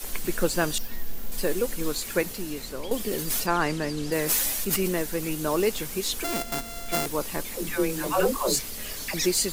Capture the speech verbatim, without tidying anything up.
because I'm so look, he was twenty years old at the time, and uh, he didn't have any knowledge or history of what happened during the Holocaust. And this is